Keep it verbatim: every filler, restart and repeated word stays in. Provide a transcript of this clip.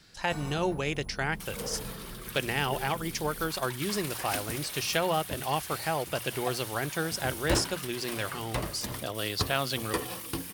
had no way to track this. But now, outreach workers are using the filings to show up and offer help at the doors of renters at risk of losing their homes. L A's housing report.